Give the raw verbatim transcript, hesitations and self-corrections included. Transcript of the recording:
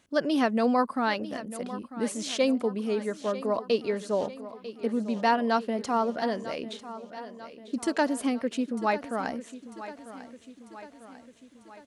Let me have no more crying then, said he. This is shameful behavior for a girl eight years old. It would be bad enough in a child of Anna's age. He took out his handkerchief and wiped her eyes.